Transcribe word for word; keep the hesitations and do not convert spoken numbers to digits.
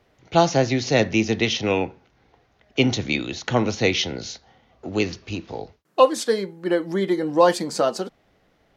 Plus, as you said, these additional interviews, conversations with people. Obviously, you know, reading and writing science,